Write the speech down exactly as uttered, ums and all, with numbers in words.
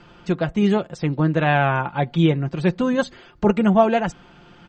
Castillo se encuentra aquí en nuestros estudios porque nos va a hablar